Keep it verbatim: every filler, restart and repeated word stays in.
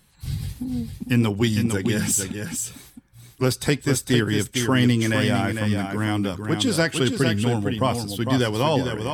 in the weeds, in the I, weeds guess. I guess. Let's take this Let's theory take this of theory training an A I from the ground up, which is actually a pretty normal process. We do that with all of it.